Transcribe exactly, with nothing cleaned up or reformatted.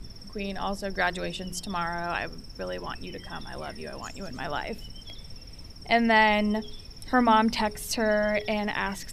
Queen, also graduation's tomorrow. I really want you to come. I love you. I want you in my life. And then her mom texts her and asks